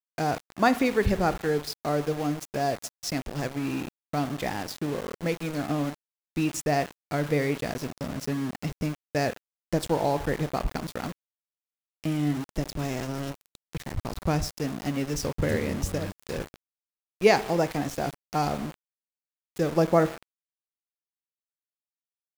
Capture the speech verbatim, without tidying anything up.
uh, my favorite hip hop groups are the ones that sample heavy from jazz, who are making their own beats that are very jazz influenced, and I think that that's where all great hip hop comes from, and that's why I love A Tribe Called Quest and any of the Soulquarians, that, uh, yeah, all that kind of stuff. Um, so like water.